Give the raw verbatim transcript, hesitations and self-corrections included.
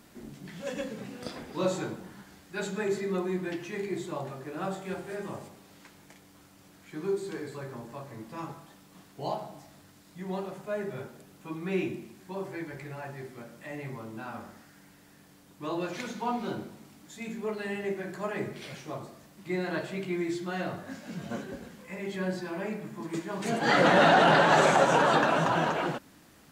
Listen, this might seem a wee bit cheeky, son, but can I ask you a favour? She looks at us like I'm fucking daft. What? You want a favour from me? What favour can I do for anyone now? Well, I was just wondering, see if you weren't in any big hurry, I shrugged, giving her a cheeky wee smile. Any chance of a ride before you jump?